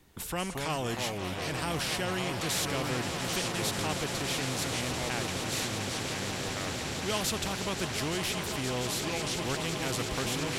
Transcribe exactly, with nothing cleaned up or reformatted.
From college, and how Sherry discovered fitness competitions and pageants. We also talk about the joy she feels working as a personal